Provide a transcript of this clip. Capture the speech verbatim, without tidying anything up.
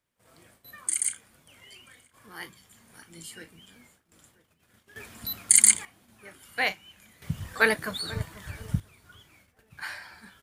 יפה, כל הכבוד.